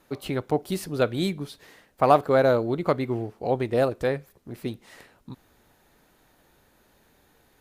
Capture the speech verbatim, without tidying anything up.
eu tinha pouquíssimos amigos, falava que eu era o único amigo homem dela até, enfim.